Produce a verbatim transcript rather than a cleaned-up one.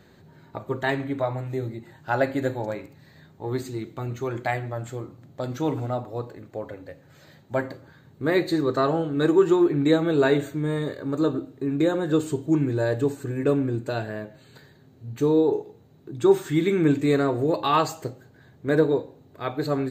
आपको टाइम की पाबंदी होगी। हालांकि देखो भाई obviously punctual time punctual punctual होना बहुत इंपॉर्टेंट है, बट मैं एक चीज़ बता रहा हूँ, मेरे को जो इंडिया में लाइफ में मतलब इंडिया में जो सुकून मिला है, जो फ्रीडम मिलता है, जो जो फीलिंग मिलती है ना, वो आज तक मैं देखो आपके सामने